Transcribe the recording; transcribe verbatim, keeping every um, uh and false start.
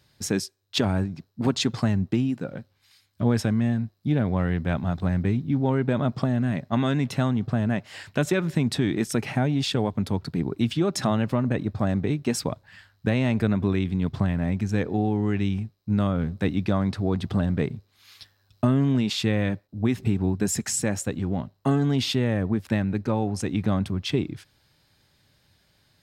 says, Joe, what's your plan B though? I always say, man, you don't worry about my plan B. You worry about my plan A. I'm only telling you plan A. That's the other thing too. It's like how you show up and talk to people. If you're telling everyone about your plan B, guess what? They ain't going to believe in your plan A because they already know that you're going toward your plan B. Only share with people the success that you want. Only share with them the goals that you're going to achieve.